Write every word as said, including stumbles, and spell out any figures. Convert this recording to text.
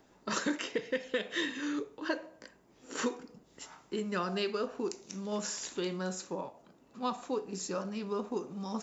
okay what food in your neighbourhood most famous for what food is your neighbourhood most